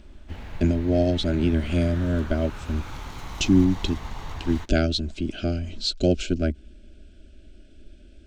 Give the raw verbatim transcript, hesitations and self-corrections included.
and the walls on either hand are about from two to three thousand feet high, sculptured like